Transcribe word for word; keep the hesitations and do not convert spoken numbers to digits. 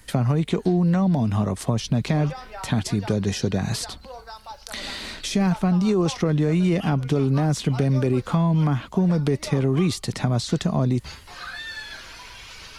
کشورهایی که او نام آنها را فاش نکرد ترتیب داده شده است. شهروندی استرالیایی عبدالنصر بمبریکا محکوم به تروریست توسط عالی